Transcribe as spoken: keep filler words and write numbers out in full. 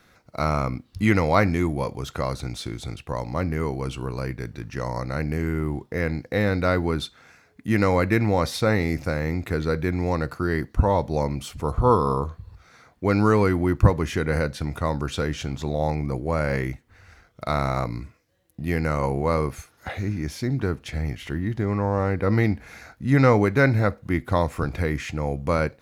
Um, you know, I knew what was causing Susan's problem. I knew it was related to John. I knew, and and I was, you know, I didn't want to say anything because I didn't want to create problems for her, when really we probably should have had some conversations along the way, um, you know, of, hey, you seem to have changed. Are you doing all right? I mean, you know, it doesn't have to be confrontational, but